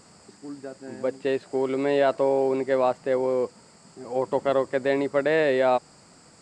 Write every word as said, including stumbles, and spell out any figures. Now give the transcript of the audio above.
school जाते हैं बच्चे स्कूल में, या तो उनके वास्ते वो ऑटो करो के देनी पड़े या